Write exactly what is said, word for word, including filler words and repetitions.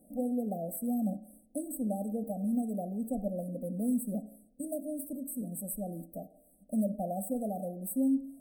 pueblo laosiano en su largo camino de la lucha por la independencia y la construcción socialista. En el Palacio de la Revolución